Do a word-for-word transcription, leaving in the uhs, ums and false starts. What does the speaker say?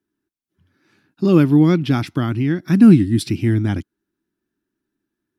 Hello everyone, Josh Brown here. I know you're used to hearing that